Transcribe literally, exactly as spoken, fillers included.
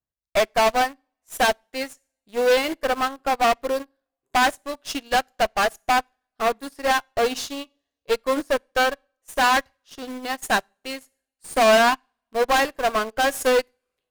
एकावन्न साततीस युएएन क्रमांक वापरून पासबुक शिल्लक तपासपाक हांव दुसऱ्या अंयशीं एकोणसत्तर साठ शून्य साततीस सोळा मोबायल क्रमांका सयत